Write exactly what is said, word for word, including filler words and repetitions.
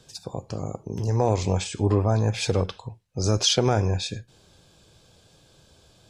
ta niemożność urwania w środku, zatrzymania się.